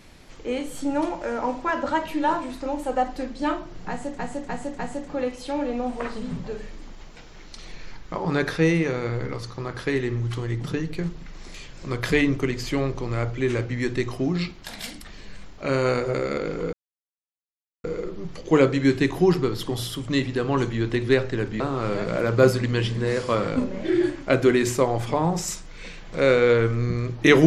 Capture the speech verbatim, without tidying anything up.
Et sinon, euh, en quoi Dracula, justement, s'adapte bien à cette, à, cette, à, cette, à cette collection, Les Nombreuses Vies deux? Alors, on a créé, euh, lorsqu'on a créé les moutons électriques, on a créé une collection qu'on a appelée la Bibliothèque Rouge. Euh, Pourquoi la Bibliothèque Rouge? Parce qu'on se souvenait évidemment de la Bibliothèque Verte et la Bibliothèque euh, à la base de l'imaginaire euh, adolescent en France. Euh, et